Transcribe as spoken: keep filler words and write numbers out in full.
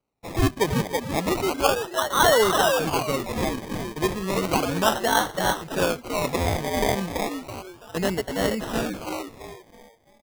This is what I always thought was supposed to be. This is one about nothing to... And then the... And then the...